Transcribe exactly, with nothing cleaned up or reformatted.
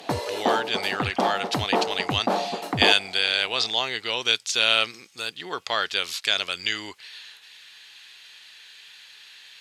Award in the early part of twenty twenty-one. And uh, it wasn't long ago that um, that you were part of kind of a new